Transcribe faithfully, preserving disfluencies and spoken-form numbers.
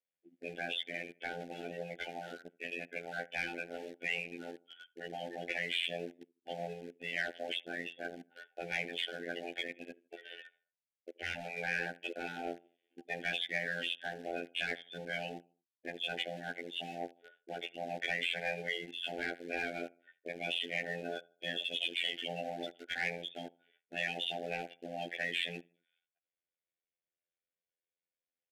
And I spent time out in the car, didn't been right down to the thing, the remote location on the Air Force Base, and the maintenance room is located. Following that, uh, investigators from uh, Jacksonville in central Arkansas went to the location, and we so happened to have an investigator in the, the assistant chief level for training, so they also went out to the location.